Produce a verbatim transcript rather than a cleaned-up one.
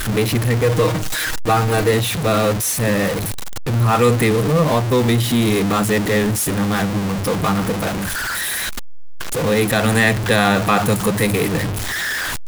বেশি থাকে, তো বাংলাদেশ বা হচ্ছে ভারত এগুলো অত বেশি বাজেটের সিনেমা এখন তো বানাতে পারে না, তো এই কারণে একটা পার্থক্য থেকেই যায়।